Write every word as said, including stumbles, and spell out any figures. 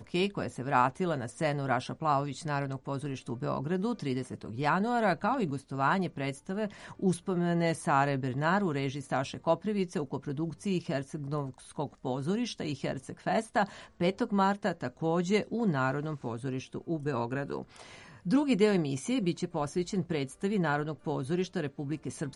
koja se vratila na scenu Raša Plaović Narodnog pozorišta u Beogradu tridesetog januara, kao i gostovanje predstave Uspomene Sare Bernard u režiji Saše Koprivice u koprodukciji Herceg-Novskog pozorišta i Herceg Festa petog marta takođe u Narodnom pozorištu u Beogradu. Drugi deo emisije biće posvećen predstavi Narodnog pozorišta Republike Srpske